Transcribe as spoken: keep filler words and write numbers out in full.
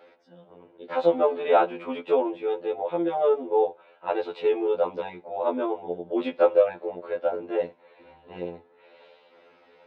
이 다섯 명들이 아주 조직적으로 움직였는데 뭐 한 명은 뭐 안에서 재무 담당했고 한 명은 뭐 모집 담당을 했고 뭐 그랬다는데 예.